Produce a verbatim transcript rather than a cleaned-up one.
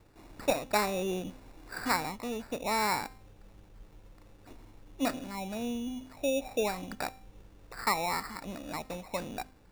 เสียใจค่ะแล้วก็รู้สึกว่าเหมือนเราไม่คู่ควรกับใครอะค่ะเหมือนเราเป็นคนแบบ